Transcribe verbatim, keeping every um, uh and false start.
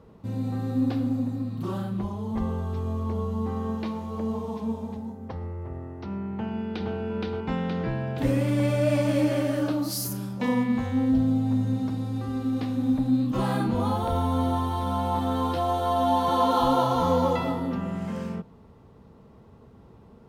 do amor. Deus, o mundo amor.